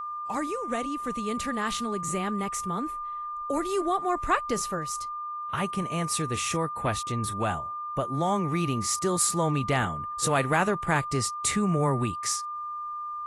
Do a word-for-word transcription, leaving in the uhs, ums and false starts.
Are you ready for the international exam next month? Or do you want more practice first? I can answer the short questions well, but long readings still slow me down, so I'd rather practice two more weeks.